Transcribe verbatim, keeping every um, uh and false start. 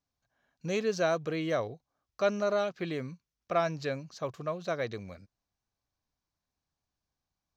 नै रोजा ब्रै आव कन्नड़ा फिल्म प्राणजों सावथुनाव जागायदोंमोन।